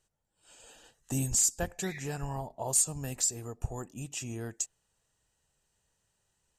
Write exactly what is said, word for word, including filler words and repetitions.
The Inspector General also makes a report each year to